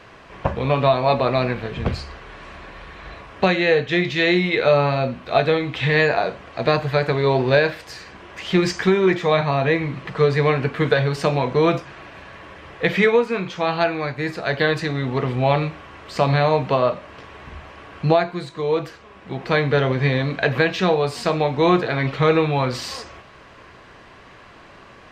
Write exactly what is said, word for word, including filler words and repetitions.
Well, not nine, what about nine infections? But yeah, G G, uh, I don't care about the fact that we all left. He was clearly tryharding because he wanted to prove that he was somewhat good. If he wasn't tryharding like this, I guarantee we would have won somehow, but Mike was good. We were playing better with him. Adventure was somewhat good, and then Conan was